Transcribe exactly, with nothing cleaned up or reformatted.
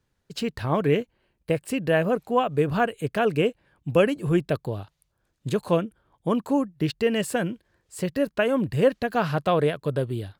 ᱠᱤᱪᱷᱤ ᱴᱷᱟᱶ ᱨᱮ ᱴᱮᱠᱥᱤ ᱰᱨᱟᱭᱵᱷᱟᱨ ᱠᱚᱣᱟᱜ ᱵᱮᱣᱦᱟᱨ ᱮᱠᱟᱞ ᱜᱮ ᱵᱟᱹᱲᱤᱡ ᱦᱩᱭ ᱛᱟᱠᱚᱣᱟ ᱡᱚᱠᱷᱚᱱ ᱩᱱᱠᱩ ᱰᱮᱥᱴᱤᱱᱮᱥᱚᱱ ᱥᱮᱴᱮᱨ ᱛᱟᱭᱚᱢ ᱰᱷᱮᱨ ᱴᱟᱠᱟ ᱦᱟᱛᱟᱣ ᱨᱮᱭᱟᱜ ᱠᱚ ᱫᱟᱹᱵᱤᱭᱟ ᱾